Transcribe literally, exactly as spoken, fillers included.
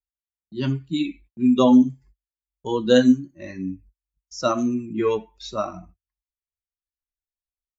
Yaki Udon, Oden, and Samgyeopsal.